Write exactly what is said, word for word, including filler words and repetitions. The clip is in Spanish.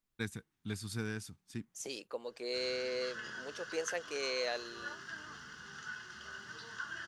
Le, le sucede eso, sí. Sí, como que muchos piensan que al,